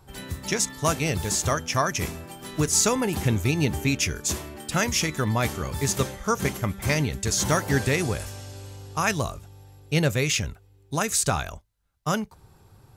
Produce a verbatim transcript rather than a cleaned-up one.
Just plug in to start charging. With so many convenient features, Timeshaker Micro is the perfect companion to start your day with. I love innovation, lifestyle, un-